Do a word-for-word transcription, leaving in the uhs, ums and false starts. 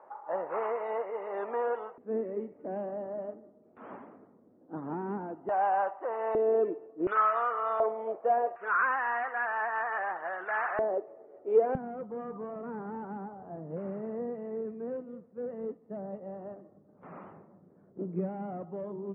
himelfiten حاجات نومتك على لك يا ابو ابراهيم الفتيان قبل